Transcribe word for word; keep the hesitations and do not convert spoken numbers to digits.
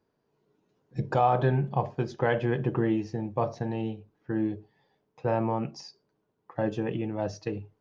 The Garden offers graduate degrees in botany through Claremont Graduate University.